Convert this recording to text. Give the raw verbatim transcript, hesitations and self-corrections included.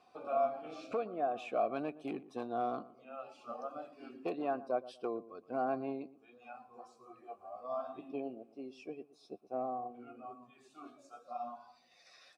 Punya Shravana Kirtana Hidyantaksto Padrani Vidurnati Shuhitsatam